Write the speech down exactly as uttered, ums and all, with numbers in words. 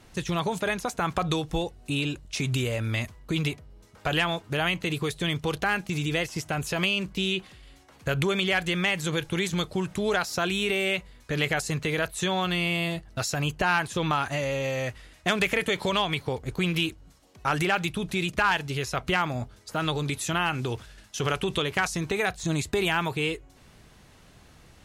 c'è una conferenza stampa dopo il C D M, quindi parliamo veramente di questioni importanti, di diversi stanziamenti, da due miliardi e mezzo per turismo e cultura a salire per le casse integrazione, la sanità, insomma è, è un decreto economico e quindi al di là di tutti i ritardi che sappiamo stanno condizionando soprattutto le casse integrazioni, speriamo che